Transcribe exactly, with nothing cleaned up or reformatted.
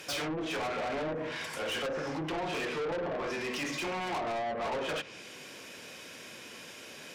Sur Internet, euh, je passais beaucoup de temps sur les forums pour poser des questions, euh, ma recherche